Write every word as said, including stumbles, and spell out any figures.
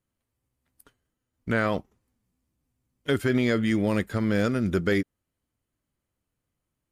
Now, if any of you want to come in and debate